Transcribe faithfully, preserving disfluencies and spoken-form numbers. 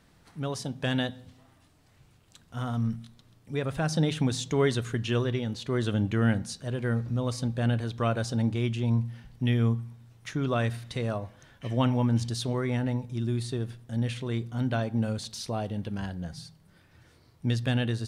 Millicent Bennett. Um, we have a fascination with stories of fragility and stories of endurance. Editor Millicent Bennett has brought us an engaging, new, true-life tale of one woman's disorienting, elusive, initially undiagnosed slide into madness. Miz Bennett is a